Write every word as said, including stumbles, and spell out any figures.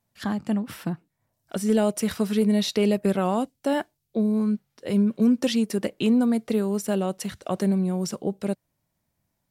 Möglichkeiten offen. Also sie lässt sich von verschiedenen Stellen beraten und im Unterschied zu der Endometriose lässt sich die Adenomiose operativ